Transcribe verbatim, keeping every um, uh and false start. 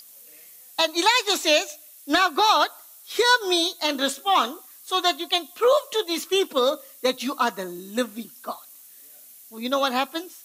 And Elijah says, now God, hear me and respond so that you can prove to these people that you are the living God. Well, you know what happens?